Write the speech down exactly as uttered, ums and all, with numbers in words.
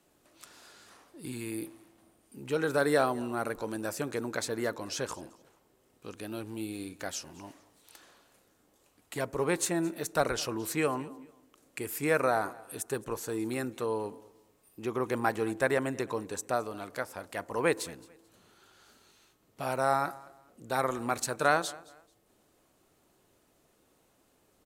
Y yo les daría una recomendación que nunca sería consejo, porque no es mi caso, ¿no? Que aprovechen esta resolución que cierra este procedimiento, yo creo que mayoritariamente contestado en Alcázar, que aprovechen para dar marcha atrás